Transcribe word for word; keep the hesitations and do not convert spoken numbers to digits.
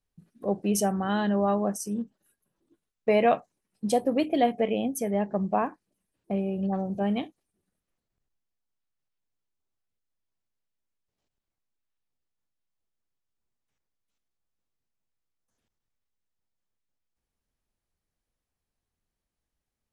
o pizza a mano o algo así. Pero, ¿ya tuviste la experiencia de acampar eh, en la montaña?